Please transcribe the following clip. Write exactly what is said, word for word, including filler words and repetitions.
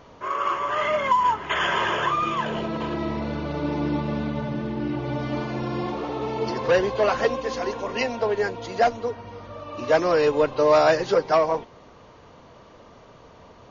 Y después he visto a la gente salir corriendo, venían chillando, y ya no he vuelto a eso, estaba...